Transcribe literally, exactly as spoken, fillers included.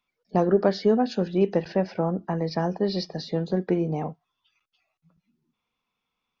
L'agrupació va sorgir per fer front a les altres estacions del Pirineu.